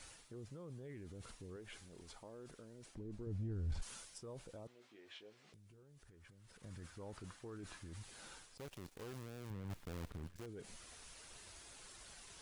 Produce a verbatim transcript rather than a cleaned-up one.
There was no negative exploration. It was hard, earnest labor of years, self-abnegation, enduring patience, and exalted fortitude, such as ordinary men fail to exhibit.